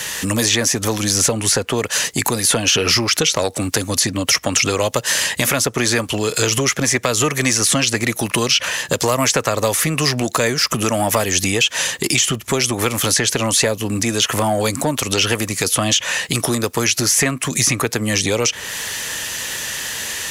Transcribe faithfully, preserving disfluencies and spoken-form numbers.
numa exigência de valorização do setor e condições justas, tal como tem acontecido noutros pontos da Europa. Em França, por exemplo, as duas principais organizações de agricultores apelaram esta tarde ao fim dos bloqueios, que duram há vários dias, isto depois do governo francês ter anunciado medidas que vão ao encontro das reivindicações, incluindo apoios de cento e cinquenta milhões de euros.